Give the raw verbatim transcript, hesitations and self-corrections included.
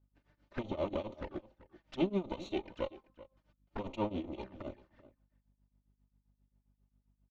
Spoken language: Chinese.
他摇摇头，坚硬地写着：“我终于明白。”